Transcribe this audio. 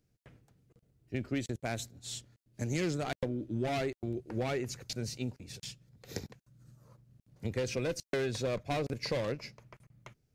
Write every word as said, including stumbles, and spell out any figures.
to increase its capacitance. And here's the idea why why its capacitance increases. Okay, so let's say there is a positive charge